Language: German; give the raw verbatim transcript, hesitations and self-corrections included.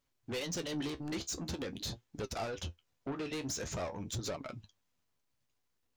Wer in seinem Leben nichts unternimmt, wird alt, ohne Lebenserfahrung zu sammeln.